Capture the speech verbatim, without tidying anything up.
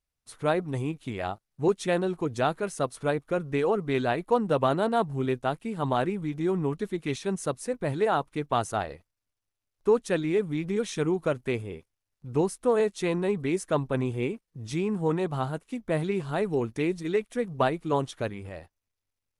Subscribe नहीं किया वो चैनल को जाकर सब्सक्राइब कर दे और बेल आइकॉन दबाना ना भूले ताकि हमारी वीडियो नोटिफिकेशन सबसे पहले आपके पास आए। तो चलिए वीडियो शुरू करते हैं। दोस्तों ये चेन्नई बेस्ड कंपनी है जिन्होंने भारत की पहली high voltage electric bike launch करी है।